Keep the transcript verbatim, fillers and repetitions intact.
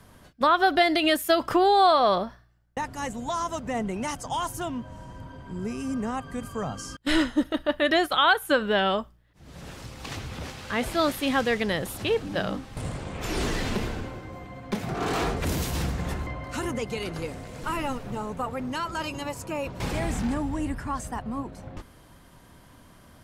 Lava bending is so cool. That guy's lava bending. That's awesome. Lee, not good for us. It is awesome, though. I still don't see how they're gonna escape, though. How did they get in here? I don't know, but we're not letting them escape. There's no way to cross that moat.